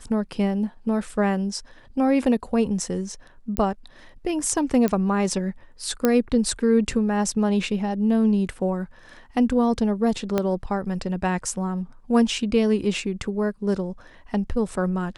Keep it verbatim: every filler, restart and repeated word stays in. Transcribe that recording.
nor kin, nor friends, nor even acquaintances, but, being something of a miser, scraped and screwed to amass money she had no need for, and dwelt in a wretched little apartment in a back slum, whence she daily issued to work little and pilfer much.